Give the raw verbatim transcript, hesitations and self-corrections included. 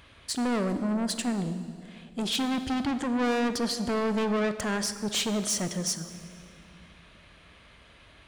slow and almost trembling, and she repeated the words as though they were a task which she had set herself.